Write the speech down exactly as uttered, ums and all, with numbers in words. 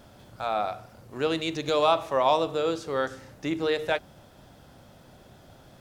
uh, really need to go up for all of those who are deeply affected.